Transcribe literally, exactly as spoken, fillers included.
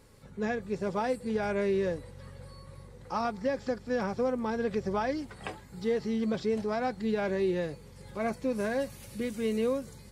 नहर की सफाई की जा रही है। आप देख सकते हैं हसवर माजरे की सफाई जेसीबी मशीन द्वारा की जा रही है। प्रस्तुत है बीपी न्यूज़।